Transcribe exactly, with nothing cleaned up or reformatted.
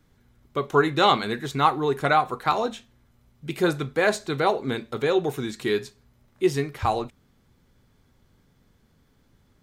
but pretty dumb. And they're just not really cut out for college because the best development available for these kids is in college.